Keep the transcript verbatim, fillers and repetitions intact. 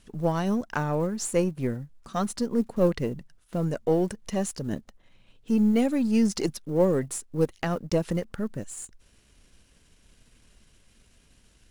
While our Savior constantly quoted from the Old Testament, he never used its words without definite purpose.